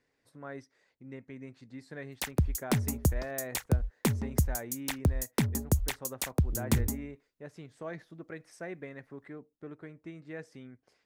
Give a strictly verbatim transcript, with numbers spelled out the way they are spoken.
Mas independente disso, né, a gente tem que ficar sem festa, sem sair, né, mesmo com o pessoal da faculdade ali, e assim, só estudo pra gente sair bem, né, foi o que eu, pelo que eu entendi, assim.